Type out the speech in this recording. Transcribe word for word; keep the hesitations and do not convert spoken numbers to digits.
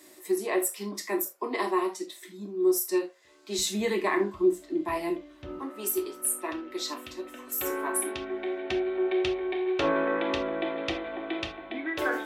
für sie als Kind ganz unerwartet fliehen musste, die schwierige Ankunft in Bayern und wie sie es dann geschafft hat, Fuß zu fassen.